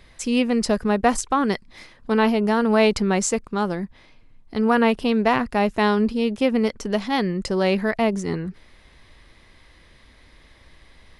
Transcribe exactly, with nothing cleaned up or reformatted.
He even took my best bonnet when I had gone away to my sick mother, and when I came back I found he had given it to the hen to lay her eggs in.